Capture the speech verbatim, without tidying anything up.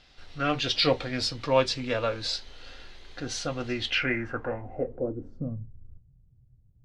Now I'm just dropping in some brighter yellows because some of these trees are being hit by the sun.